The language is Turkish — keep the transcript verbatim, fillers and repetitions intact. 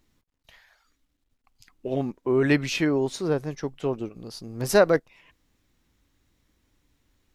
Oğlum öyle bir şey olsa zaten çok zor durumdasın. Mesela bak